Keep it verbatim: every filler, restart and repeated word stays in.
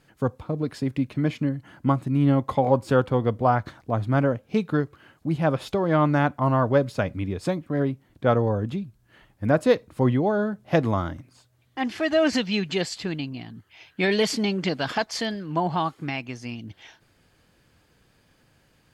For Public Safety Commissioner Montanino called Saratoga Black Lives Matter a hate group. We have a story on that on our website, media sanctuary dot org. And that's it for your headlines. And for those of you just tuning in, you're listening to the Hudson Mohawk Magazine.